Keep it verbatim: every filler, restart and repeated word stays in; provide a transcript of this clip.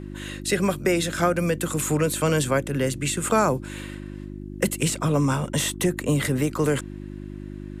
zich mag bezighouden met de gevoelens van een zwarte lesbische vrouw. Het is allemaal een stuk ingewikkelder